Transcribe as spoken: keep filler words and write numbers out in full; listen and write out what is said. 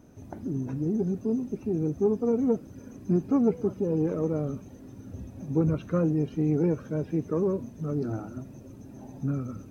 Y ahí del pueblo, pues sí, del pueblo para arriba, de todo esto que hay ahora, buenas calles y verjas y todo, no había nada. nada.